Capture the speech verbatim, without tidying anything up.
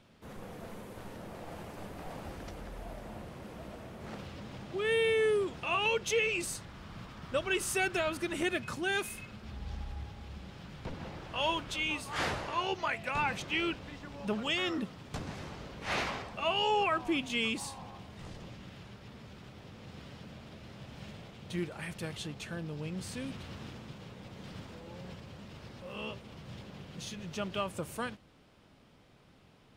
Woo! Oh, jeez! Nobody said that I was gonna hit a cliff! Oh, jeez! Oh my gosh, dude! The wind! Oh, R P Gs! Dude, I have to actually turn the wingsuit? Uh, I should have jumped off the front.